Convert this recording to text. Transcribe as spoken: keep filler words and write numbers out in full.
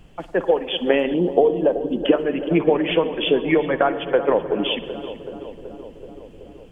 Είμαστε χωρισμένοι, όλη η Λατινική Αμερική, χωρίς σε δύο μεγάλες μετρόπολεις.